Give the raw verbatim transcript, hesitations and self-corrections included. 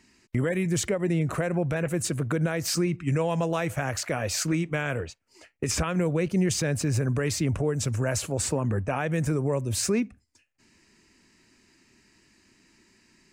You ready to discover the incredible benefits of a good night's sleep? You know I'm a life hacks guy. Sleep matters. It's time to awaken your senses and embrace the importance of restful slumber. Dive into the world of sleep